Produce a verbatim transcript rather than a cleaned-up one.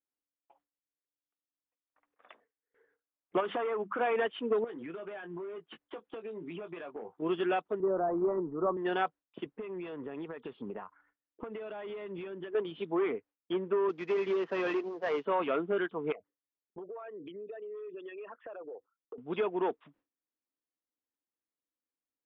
러시아의 우크라이나 침공은 유럽의 안보에 직접적인 위협이라고 우르줄라 폰데어라이엔 유럽연합 집행위원장이 밝혔습니다. 폰데어라이엔 위원장은 이십오일 인도 뉴델리에서 열린 행사에서 연설을 통해 무고한 민간인을 겨냥해 학살하고 무력으로